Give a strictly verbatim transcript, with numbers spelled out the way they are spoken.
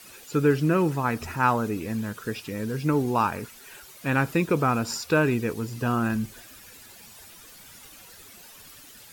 So there's no vitality in their Christianity. There's no life. And I think about a study that was done